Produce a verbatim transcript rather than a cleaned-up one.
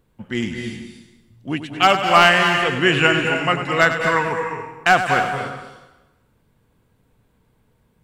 Peace, which outlines a vision for multilateral effort